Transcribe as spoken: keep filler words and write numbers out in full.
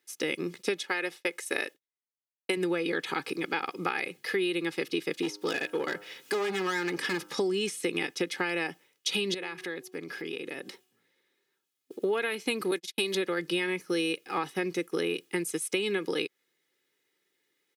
to try to fix it in the way you're talking about, by creating a fifty-fifty split or going around and kind of policing it to try to change it after it's been created. What I think would change it organically, authentically, and sustainably